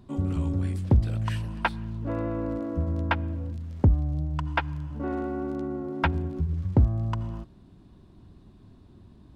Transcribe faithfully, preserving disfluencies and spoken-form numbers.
Low Wave Productions.